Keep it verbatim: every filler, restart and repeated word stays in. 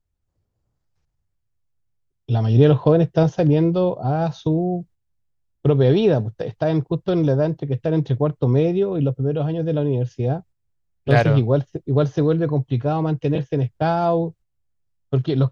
La mayoría de los jóvenes están saliendo a su propia vida, pues, están justo en la edad entre que están entre cuarto medio y los primeros años de la universidad. Entonces Claro, igual, se- igual se vuelve complicado mantenerse en scout, porque los,